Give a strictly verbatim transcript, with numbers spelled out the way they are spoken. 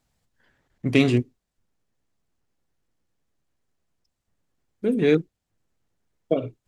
Entendi. Beleza.